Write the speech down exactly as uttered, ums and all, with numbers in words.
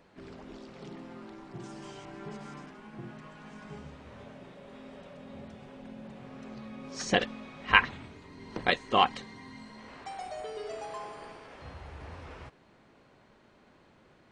Set it. Ha! I thought.